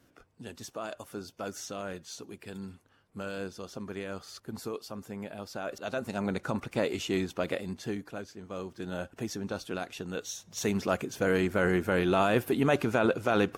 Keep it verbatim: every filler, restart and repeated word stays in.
you know, despite offers both sides that we can, M E R S or somebody else can sort something else out. I don't think I'm going to complicate issues by getting too closely involved in a piece of industrial action that seems like it's very, very, very live. But you make a valid, valid